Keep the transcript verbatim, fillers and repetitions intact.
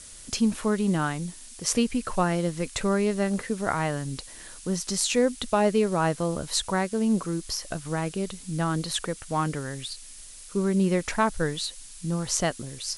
eighteen forty-nine, the sleepy quiet of Victoria, Vancouver Island was disturbed by the arrival of scraggling groups of ragged, nondescript wanderers, who were neither trappers nor settlers.